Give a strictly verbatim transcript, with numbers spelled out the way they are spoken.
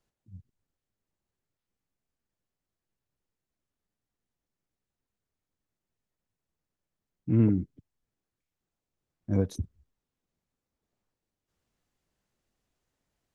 Hmm, evet.